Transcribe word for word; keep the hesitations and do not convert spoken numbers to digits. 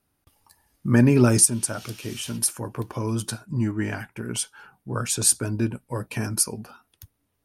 Many license applications for proposed new reactors were suspended or cancelled.